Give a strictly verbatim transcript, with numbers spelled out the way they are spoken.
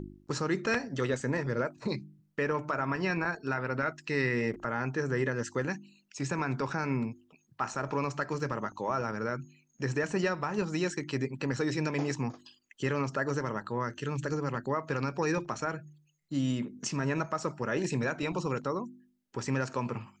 Pues ahorita yo ya cené, ¿verdad? Pero para mañana, la verdad que para antes de ir a la escuela, sí se me antojan pasar por unos tacos de barbacoa, la verdad. Desde hace ya varios días que, que, que me estoy diciendo a mí mismo, quiero unos tacos de barbacoa, quiero unos tacos de barbacoa, pero no he podido pasar. Y si mañana paso por ahí, si me da tiempo sobre todo, pues sí me las compro.